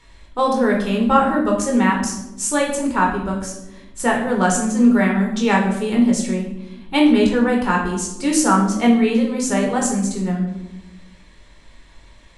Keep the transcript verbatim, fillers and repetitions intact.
Old Hurricane bought her books and maps, slates and copybooks, set her lessons in grammar, geography, and history, and made her write copies, do sums, and read and recite lessons to them.